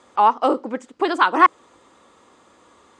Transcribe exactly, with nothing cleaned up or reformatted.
อ๋อเออกูเป็นเพื่อนเจ้าสาวก็ได้